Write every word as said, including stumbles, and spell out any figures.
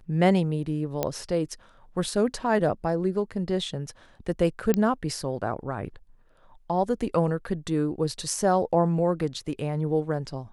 Many medieval estates were so tied up by legal conditions that they could not be sold outright. All that the owner could do was to sell or mortgage the annual rental.